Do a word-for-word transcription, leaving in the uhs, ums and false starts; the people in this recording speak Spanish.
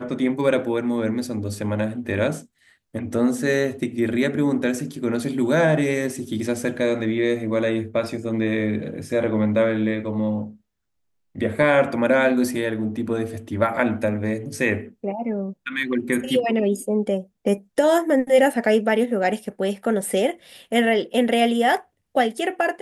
harto tiempo para poder moverme, son dos semanas enteras. Entonces, te querría preguntar si es que conoces lugares, si es que quizás cerca de donde vives igual hay espacios donde sea recomendable como viajar, tomar algo, si hay algún tipo de festival, tal vez, no sé, Claro. dame cualquier Sí, tipo. bueno, Vicente, de todas maneras acá hay varios lugares que puedes conocer. En, real- en realidad, cualquier parte